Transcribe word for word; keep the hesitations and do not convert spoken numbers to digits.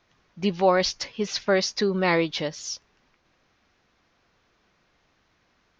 Divorced his first two marriages.